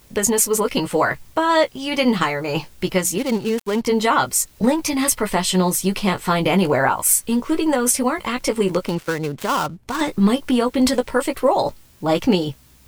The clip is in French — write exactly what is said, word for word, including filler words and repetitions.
business was looking for. But you didn't hire me because you didn't use LinkedIn Jobs. LinkedIn has professionals you can't find anywhere else, including those who aren't actively looking for a new job, but might be open to the perfect role, like me.